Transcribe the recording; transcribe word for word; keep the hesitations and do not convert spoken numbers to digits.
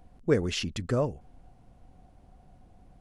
Where was she to go?